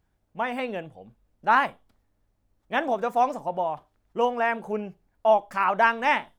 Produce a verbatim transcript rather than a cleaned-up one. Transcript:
ไม่ให้เงินผมได้งั้นผมจะฟ้องสคบโรงแรมคุณออกข่าวดังแน่